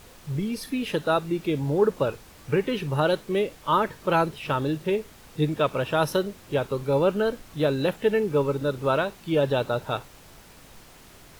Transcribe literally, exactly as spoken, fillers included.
बीसवीं शताब्दी के मोड़ पर ब्रिटिश भारत में आठ प्रांत शामिल थे, जिनका प्रशासन या तो गवर्नर या लेफ्टिनेंट गवर्नर द्वारा किया जाता था।